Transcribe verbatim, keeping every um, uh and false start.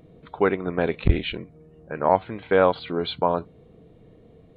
quitting the medication and often fails to respond